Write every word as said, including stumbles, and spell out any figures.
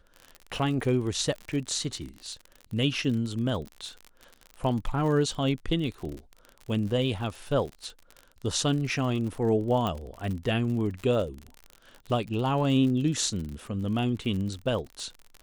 Clank over sceptred cities, nations melt from power's high pinnacle when they have felt the sunshine for a while and downward go, like Louain loosened from the mountain's belt.